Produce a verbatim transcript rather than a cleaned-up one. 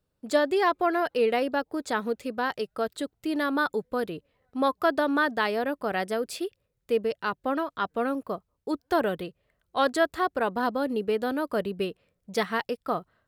ଯଦି ଆପଣ ଏଡ଼ାଇବାକୁ ଚାହୁଁଥିବା ଏକ ଚୁକ୍ତିନାମା ଉପରେ ମକଦ୍ଦମା ଦାୟର କରାଯାଉଛି, ତେବେ ଆପଣ ଆପଣଙ୍କ ଉତ୍ତରରେ ଅଯଥା ପ୍ରଭାବ ନିବେଦନ କରିବେ, ଯାହା ଏକ